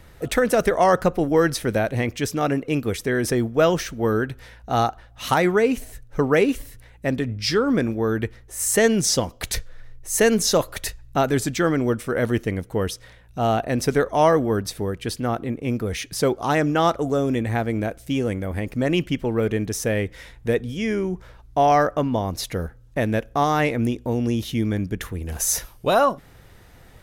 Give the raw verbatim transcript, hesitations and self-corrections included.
It turns out there are a couple words for that, Hank, just not in English. There is a Welsh word, uh, hiraeth, hiraeth, and a German word, Sehnsucht. Sehnsucht. Uh, there's a German word for everything, of course. Uh, and so there are words for it, just not in English. So I am not alone in having that feeling, though, Hank. Many people wrote in to say that you are a monster and that I am the only human between us. Well...